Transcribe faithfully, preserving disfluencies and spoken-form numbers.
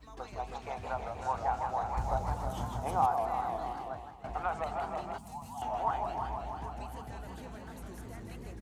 Looks like you can't get up and work out. Hang on. I'm not making